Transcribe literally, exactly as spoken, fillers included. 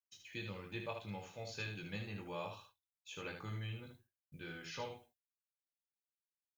Situé dans le département français de Maine-et-Loire, sur la commune de Champnovaz.